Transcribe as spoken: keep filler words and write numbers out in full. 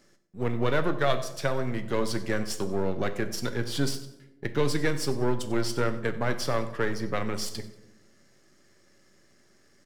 when whatever God's telling me goes against the world, like it's it's just, it goes against the world's wisdom. It might sound crazy, but I'm going to stick.